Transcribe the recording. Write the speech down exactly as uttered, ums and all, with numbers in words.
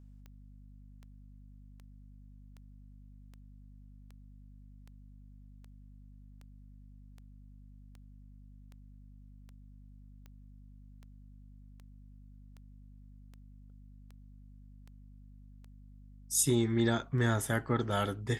Sí, mira, me hace acordar de